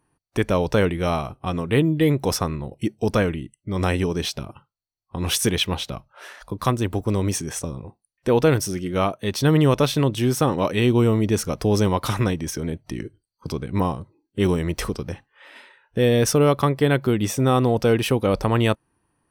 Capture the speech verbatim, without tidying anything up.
出たお便りが、あの、レンレンコさんのお便りの内容でした。あの、失礼しました。これ完全に僕のミスです、ただの。で、お便りの続きが、えちなみに私のじゅうさんは英語読みですが、当然わかんないですよねっていうことで、まあ、英語読みってことで。で、それは関係なく、リスナーのお便り紹介はたまにや